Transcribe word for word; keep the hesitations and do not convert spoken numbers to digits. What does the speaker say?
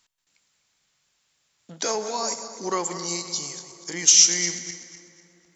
давай уравнение решим